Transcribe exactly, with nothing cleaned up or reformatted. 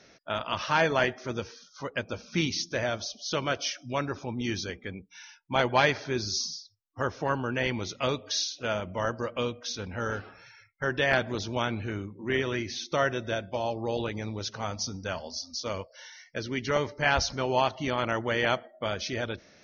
uh, a highlight for the for, at the feast to have so much wonderful music. And my wife is, her former name was Oakes, uh, Barbara Oakes, and her her dad was one who really started that ball rolling in Wisconsin Dells. And so as we drove past Milwaukee on our way up, uh, she had a